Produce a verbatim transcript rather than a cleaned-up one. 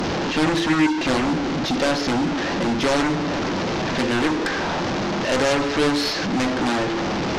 Kim Soo-kyung, Jita Singh, and John Frederick Adolphus McNair.